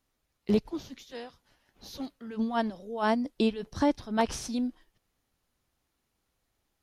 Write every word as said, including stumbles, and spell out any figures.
Les constructeurs sont le moine Rohan et le prêtre Maxime